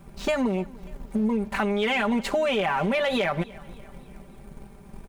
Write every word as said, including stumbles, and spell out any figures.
เชี่ยมึงมึงทำงี้ได้เหรอมึงช่วยอ่ะไม่ละเอียด